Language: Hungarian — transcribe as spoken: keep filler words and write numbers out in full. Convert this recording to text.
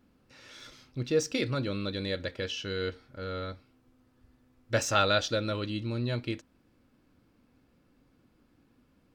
Úgyhogy ez két nagyon-nagyon érdekes ö, ö, beszállás lenne, hogy így mondjam, két